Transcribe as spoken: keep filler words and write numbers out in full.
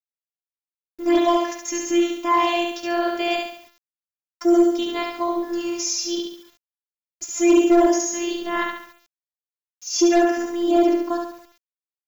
長く続いた影響で、空気が混入し、水道水が白く見えること。